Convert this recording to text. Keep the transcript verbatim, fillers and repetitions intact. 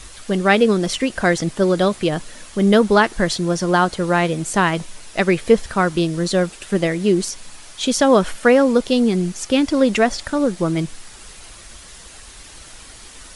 When riding on the streetcars in Philadelphia, when no black person was allowed to ride inside, every fifth car being reserved for their use, she saw a frail-looking and scantily dressed colored woman.